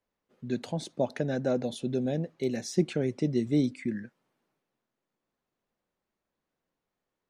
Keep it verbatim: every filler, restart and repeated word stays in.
de Transport Canada dans ce domaine est la sécurité des véhicules.